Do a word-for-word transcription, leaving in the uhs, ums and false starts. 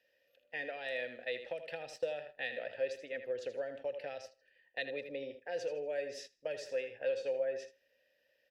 And I am a podcaster, and I host the Emperors of Rome podcast. And with me, as always, mostly as always,